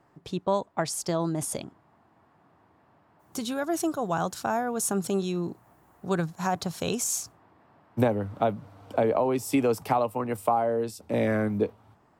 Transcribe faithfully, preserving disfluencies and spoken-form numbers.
people are still missing. Did you ever think a wildfire was something you would have had to face? Never. I I always see those California fires, and